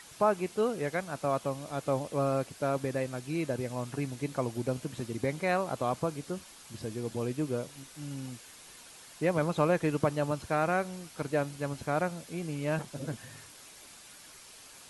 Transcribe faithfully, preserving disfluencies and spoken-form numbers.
apa gitu ya kan, atau atau atau uh, kita bedain lagi dari yang laundry, mungkin kalau gudang tuh bisa jadi bengkel atau apa gitu, bisa juga, boleh juga. Hmm. Ya memang soalnya kehidupan zaman sekarang, kerjaan zaman sekarang ini ya